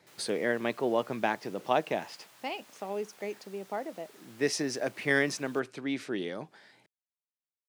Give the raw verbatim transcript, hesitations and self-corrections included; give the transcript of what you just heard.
So Erin Michael, welcome back to the podcast. Thanks. Always great to be a part of it. This is appearance number three for you.